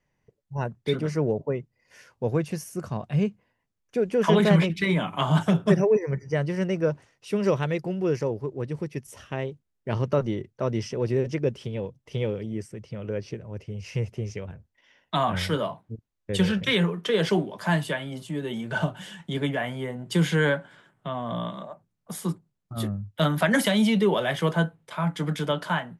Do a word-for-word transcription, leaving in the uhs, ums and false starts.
话，对，就是是的，我会我会去思考，哎，就就他为什么是是在那个，这样啊？对，他为什么是这样？就是那个凶手还没公布的时候，我会我就会去猜，然后到底到底是，我觉得这个挺有挺有意思，挺有乐趣的，我挺挺喜欢的。啊，是嗯，的，其实这对对对。也是这也是我看悬疑剧的一个一个原因，就是呃是就嗯。嗯，反正悬疑剧对我来说，它它值不值得看，